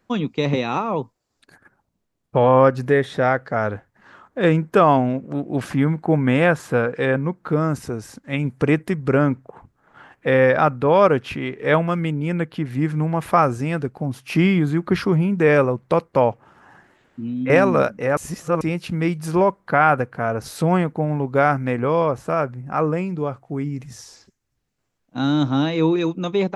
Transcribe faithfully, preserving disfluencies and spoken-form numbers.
sonho que é real? Pode deixar, cara. É, então, o, o filme começa é, no Kansas, em preto e branco. É, a Dorothy é uma menina que vive numa fazenda com os tios e o cachorrinho dela, o Totó. Ela, Hum, ela se sente meio deslocada, cara. Sonha com um lugar melhor, sabe? Além do arco-íris. aham, eu, eu, na verdade.